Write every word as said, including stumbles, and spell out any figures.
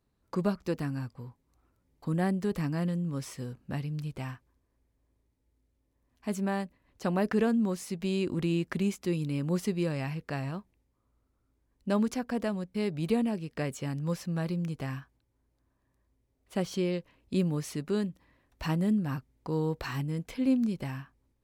구박도 당하고 고난도 당하는 모습 말입니다. 하지만 정말 그런 모습이 우리 그리스도인의 모습이어야 할까요? 너무 착하다 못해 미련하기까지 한 모습 말입니다. 사실 이 모습은 반은 맞고 반은 틀립니다.